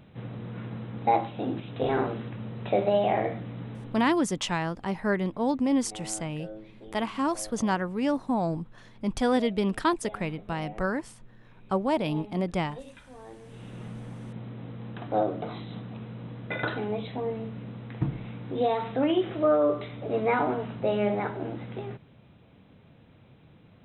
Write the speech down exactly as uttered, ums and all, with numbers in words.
that seems still to there. When I was a child, I heard an old minister say that a house was not a real home until it had been consecrated by a birth, a wedding, and a death. Floats. And this one, yeah, three floats, and that one's there, that one's there.